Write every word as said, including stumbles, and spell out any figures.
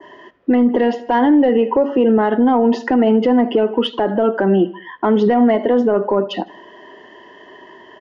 Mentrestant em dedico a filmar-ne uns que mengen aquí al costat del camí, a uns deu metres del cotxe.